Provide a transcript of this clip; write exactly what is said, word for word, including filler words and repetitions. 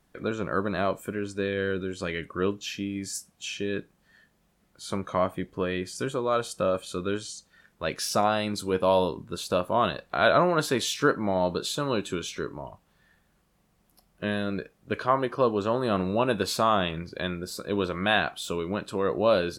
There's an Urban Outfitters there. There's like a grilled cheese shit. Some coffee place. There's a lot of stuff. So there's like signs with all the stuff on it. I, I don't want to say strip mall, but similar to a strip mall. And the comedy club was only on one of the signs, and this, it was a map, so we went to where it was,